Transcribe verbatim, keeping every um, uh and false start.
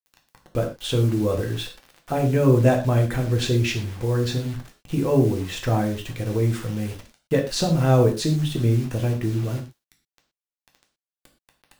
but so do others. I know that my conversation bores him. He always tries to get away from me, yet somehow it seems to me that I do like